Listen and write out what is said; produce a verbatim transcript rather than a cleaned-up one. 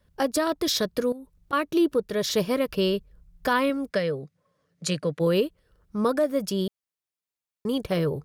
अजातशत्रु पाटलिपुत्र शहर खे क़ाइमु कयो, जेको पोइ मगध जी राॼधानी ठहियो।